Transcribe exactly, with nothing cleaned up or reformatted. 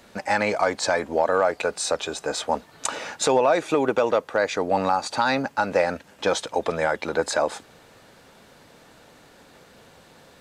any outside water outlets such as this one. So allow flow to build up pressure one last time and then just open the outlet itself.